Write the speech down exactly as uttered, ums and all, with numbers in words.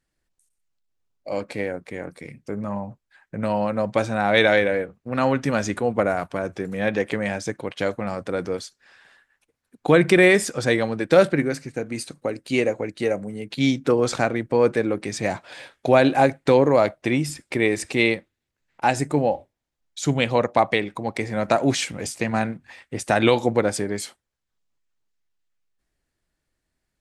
Ok, ok, ok. Entonces no, no, no pasa nada. A ver, a ver, a ver. Una última así como para, para terminar, ya que me dejaste corchado con las otras dos. ¿Cuál crees? O sea, digamos, de todas las películas que te has visto, cualquiera, cualquiera, muñequitos, Harry Potter, lo que sea, ¿cuál actor o actriz crees que hace como su mejor papel? Como que se nota, uff, este man está loco por hacer eso.